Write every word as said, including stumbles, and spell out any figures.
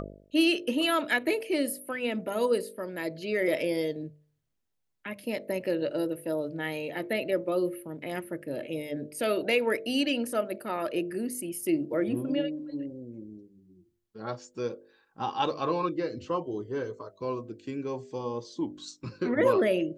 He he um I think his friend Bo is from Nigeria, and I can't think of the other fellow's name. I think they're both from Africa, and so they were eating something called egusi soup. Are you familiar Ooh, with it? That's the I I don't, I don't want to get in trouble here if I call it the king of uh, soups. Really?